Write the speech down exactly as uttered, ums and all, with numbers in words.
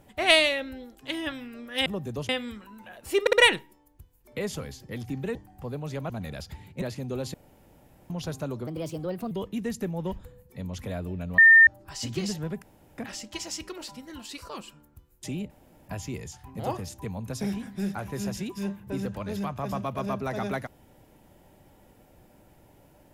Eh, eh, eh, de dos. Eh, Cimbrel. Eso es, el timbrel podemos llamar maneras. Era siendo las hasta lo que vendría siendo el fondo y de este modo hemos creado una nueva. Así que es, bebé? Así que es así como se tienen los hijos. Sí, así es. Entonces ¿Oh? te montas aquí, haces así y te pones pa pa pa pa pa placa placa.